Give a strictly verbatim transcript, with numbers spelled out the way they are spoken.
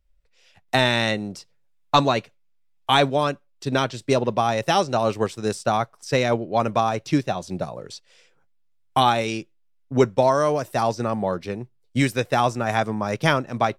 And I'm like, I want to not just be able to buy one thousand dollars worth of this stock. Say I want to buy two thousand dollars. I would borrow one thousand dollars on margin, use the one thousand dollars I have in my account, and buy